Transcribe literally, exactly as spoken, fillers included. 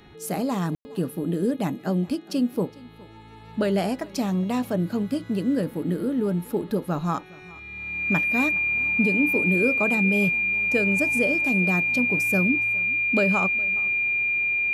sẽ là một kiểu phụ nữ đàn ông thích chinh phục. Bởi lẽ các chàng đa phần không thích những người phụ nữ luôn phụ thuộc vào họ. Mặt khác, những phụ nữ có đam mê thường rất dễ thành đạt trong cuộc sống, bởi họ